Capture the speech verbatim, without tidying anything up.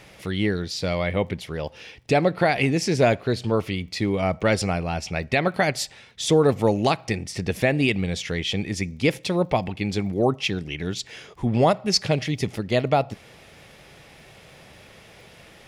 for years, so I hope it's real. Democrat, this is uh, Chris Murphy to uh, Brezhnev last night. Democrats' sort of reluctance to defend the administration is a gift to Republicans and war cheerleaders who want this country to forget about the